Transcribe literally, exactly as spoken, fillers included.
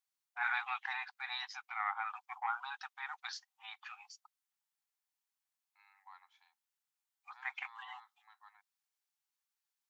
Tal vez no tiene experiencia trabajando formalmente, pero pues he hecho esto. Mm, bueno, sí. No sé qué Eso es muy bueno.